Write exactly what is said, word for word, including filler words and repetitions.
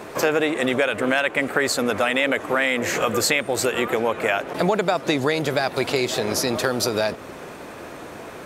And you've got a dramatic increase in the dynamic range of the samples that you can look at. And what about the range of applications in terms of that?